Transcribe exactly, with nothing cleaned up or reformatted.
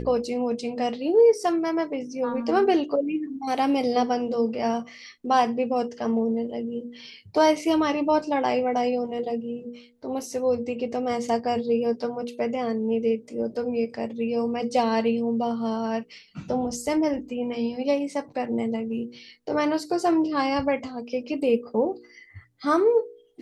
Coaching वोचिंग कर रही हूँ, इस सब में मैं बिजी हो गई, तो मैं हाँ। बिल्कुल ही, हमारा मिलना बंद हो गया, बात भी बहुत कम होने लगी। तो ऐसी हमारी बहुत लड़ाई वड़ाई होने लगी। तो मुझसे बोलती कि तुम ऐसा कर रही हो, तुम मुझ पे ध्यान नहीं देती हो, तुम ये कर रही हो, मैं जा रही हूँ बाहर, तुम मुझसे मिलती नहीं हो, यही सब करने लगी। तो मैंने उसको समझाया बैठा के कि देखो, हम